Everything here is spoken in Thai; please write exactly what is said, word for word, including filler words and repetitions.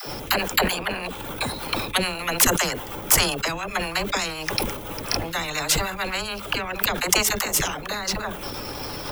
อันอันนี้มันมันมันสเตจสี่แปลว่ามันไม่ไปไหนแล้วใช่ไหมมันไม่ย้อนกลับไปที่สเตจสามได้ใช่ไหม